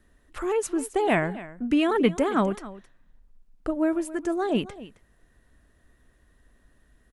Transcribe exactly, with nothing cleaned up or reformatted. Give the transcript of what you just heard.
Prize was there, beyond a doubt. But where was the delight?